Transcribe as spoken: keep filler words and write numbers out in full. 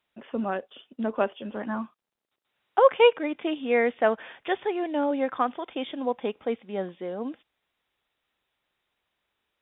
so much. No questions right now. Okay, great to hear. So just so you know, your consultation will take place via Zoom.